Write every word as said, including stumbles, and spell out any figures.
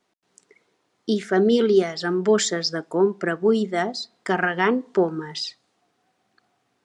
I famílies amb bosses de compra buides carregant pomes.